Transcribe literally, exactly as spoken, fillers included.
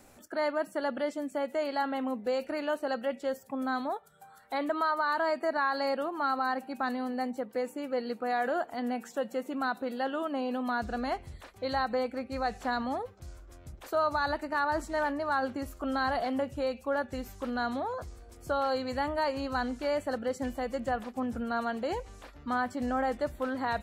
Subscriber celebrations అయితే ఇలా మేము బేకరీలో సెలబ్రేట్ చేసుకున్నాము. అండ్ మా వారు అయితే రాలేరు, మా వారికి పని ఉందని చెప్పేసి వెళ్ళిపోయాడు. అండ్ నెక్స్ట్ వచ్చేసి మా పిల్లలు నేను మాత్రమే ఇలా బేకరీకి వచ్చాము. సో వాళ్ళకి కావాల్సినవన్నీ వాళ్ళు తీసుకున్నారు అండ్ కేక్ కూడా తీసుకున్నాము. సో ఈ విధంగా ఈ వన్ కే సెలబ్రేషన్స్ అయితే జరుపుకుంటున్నామండి. మా చిన్నోడైతే ఫుల్ హ్యాపీ.